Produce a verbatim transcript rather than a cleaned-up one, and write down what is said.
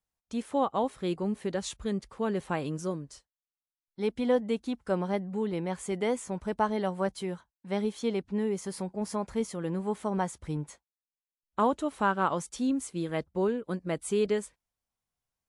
Die Voraufregung für das Sprint-Qualifying summt. Les pilotes d'équipe comme Red Bull et Mercedes ont préparé leur voiture, vérifié les pneus et se sont concentrés sur le nouveau format Sprint. Autofahrer aus Teams wie Red Bull und Mercedes